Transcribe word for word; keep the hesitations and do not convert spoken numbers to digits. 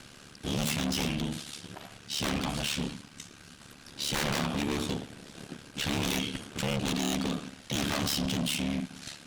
完全监督香港的事务。香港回归后，成为中国的一个地方行政区域，